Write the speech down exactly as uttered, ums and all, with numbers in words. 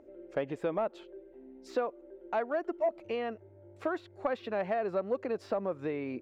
Thank you so much. So I read the book, and first question I had is I'm looking at some of the